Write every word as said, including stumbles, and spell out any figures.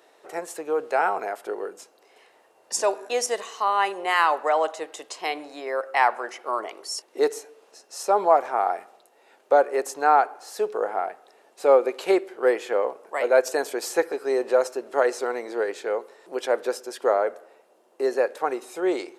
It tends to go down afterwards. So is it high now relative to ten-year average earnings? It's somewhat high, but it's not super high. So the CAPE ratio, right. uh, that stands for cyclically adjusted price earnings ratio, which I've just described, is at twenty-three.